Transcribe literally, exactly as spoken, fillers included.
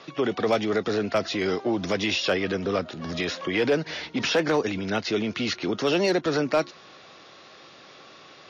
który prowadził reprezentację U dwadzieścia jeden do lat dwudziestu jeden i przegrał eliminacje olimpijskie. Utworzenie reprezentacji